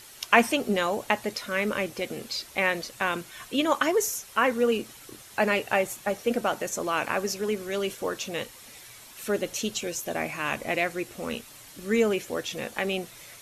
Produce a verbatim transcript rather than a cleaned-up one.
I think no, at the time I didn't. And, um, you know, I was, I really, and I, I, I think about this a lot. I was really, really fortunate for the teachers that I had at every point. Really fortunate. I mean,